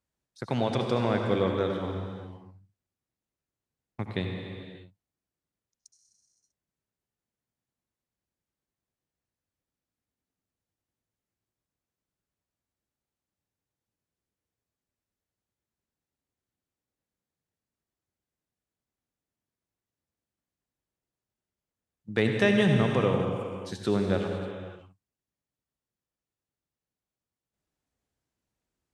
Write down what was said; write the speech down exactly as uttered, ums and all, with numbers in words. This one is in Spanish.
O sea, como otro tono de color de rojo. Ok. Veinte años no, pero sí estuvo en guerra.